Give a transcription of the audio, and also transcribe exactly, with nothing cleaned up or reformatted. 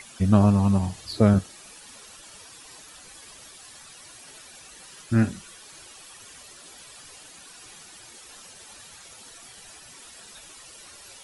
No, no, no. Sì. Mm.